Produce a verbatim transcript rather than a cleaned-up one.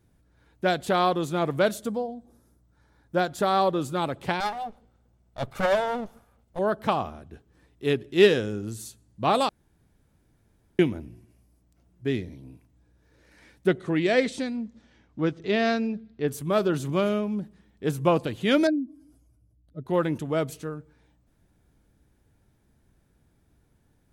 That child is not a vegetable. That child is not a cow, a crow, or a cod. It is, by life, a human being. The creation within its mother's womb is both a human, according to Webster,